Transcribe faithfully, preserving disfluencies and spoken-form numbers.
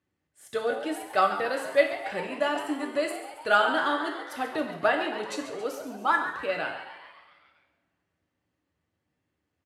Store किस counters पेٹھ खरीदार سٕنٛدِ دٔسۍ ترٛاونہٕ آمٕتۍ ژھۄٹہٕ بنہٕ وٕچھتھ اوس من پھیران۔